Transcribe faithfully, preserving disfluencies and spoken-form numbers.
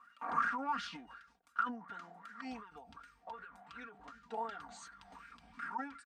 crushing, unbelievable, all the beautiful poems, fruit